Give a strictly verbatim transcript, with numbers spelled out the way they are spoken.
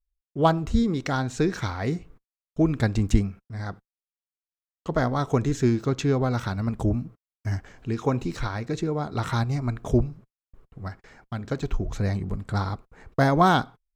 วันที่มีการซื้อขายหุ้นกันจริงๆนะครับก็แปลว่าคนที่ซื้อก็เชื่อว่าราคานั้นมันคุ้มนะหรือคนที่ขายก็เชื่อว่าราคาเนี้ยมันคุ้มถูกไหมมันก็จะถูกแสดงอยู่บนกราฟแปลว่า